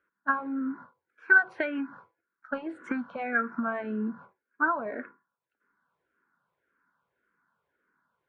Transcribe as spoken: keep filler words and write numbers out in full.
Um, he would say, please take care of my flower.